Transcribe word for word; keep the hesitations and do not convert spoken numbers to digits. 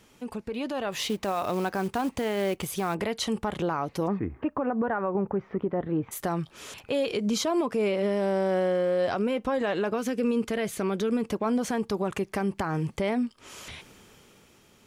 In quel periodo era uscita una cantante che si chiama Gretchen Parlato, sì, che collaborava con questo chitarrista, e diciamo che eh, a me poi la, la cosa che mi interessa maggiormente quando sento qualche cantante